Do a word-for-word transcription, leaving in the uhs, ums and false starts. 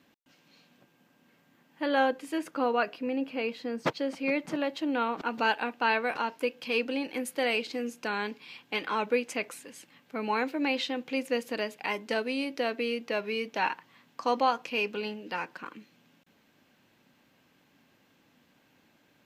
Hello, this is Cobalt Communications, just here to let you know about our fiber optic cabling installations done in Aubrey, Texas. For more information, please visit us at w w w dot cobalt cabling dot com.